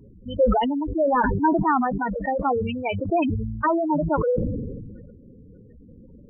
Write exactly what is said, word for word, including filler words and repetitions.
ඊට ගන්නම කියලා මට තාමත් මතකයි කවුරුන් නැති කෙනෙක්. අයියා මට කවුරුත්